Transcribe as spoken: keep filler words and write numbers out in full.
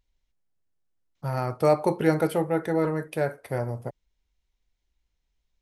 हाँ, तो आपको प्रियंका चोपड़ा के बारे में क्या ख्याल होता